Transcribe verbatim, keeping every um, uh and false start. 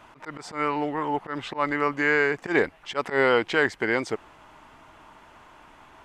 Trebuie să lucrăm și la nivel de teren. Și iată ce experiență.